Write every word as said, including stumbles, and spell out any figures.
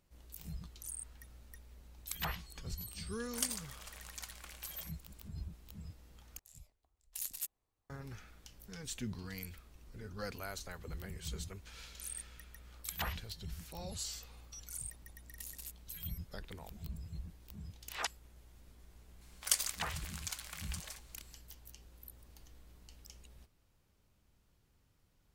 Test true. And let's do green. I did red last time for the menu system. Tested false. Back to normal.